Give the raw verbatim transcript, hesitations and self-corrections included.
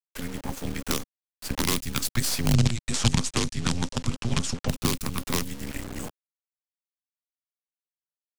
treni in profondità, separati da spessi muri e sovrastati da una copertura supportata da travi di legno.